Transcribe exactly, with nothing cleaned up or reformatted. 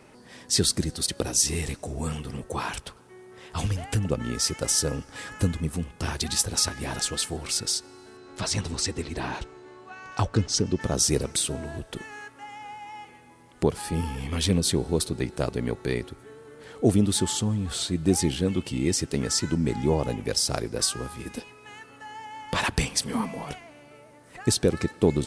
seus gritos de prazer ecoando no quarto, aumentando a minha excitação, dando-me vontade de estraçalhar as suas forças, fazendo você delirar, alcançando o prazer absoluto. Por fim, imagino seu rosto deitado em meu peito, ouvindo seus sonhos e desejando que esse tenha sido o melhor aniversário da sua vida. Parabéns, meu amor. Espero que todos